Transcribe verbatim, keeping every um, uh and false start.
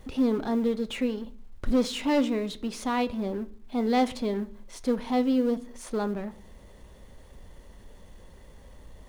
him under the tree, put his treasures beside him, and left him still heavy with slumber.